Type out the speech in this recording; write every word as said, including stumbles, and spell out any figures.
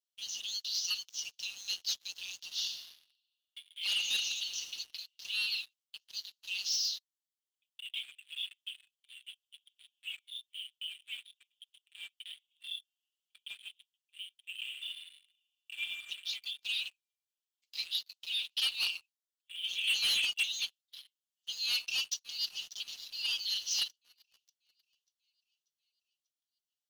serão duzentos e tal metros quadrados. Era mais ou menos aquilo que eu queria e pelo preço. Vamos comprar, vamos comprar, quer ver? Não é grande coisa, não tive filhas.